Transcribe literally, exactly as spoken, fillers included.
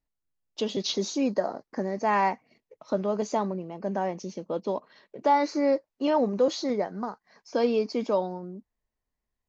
就是持续的可能在很多个项目里面跟导演进行合作，但是因为我们都是人嘛，所以这种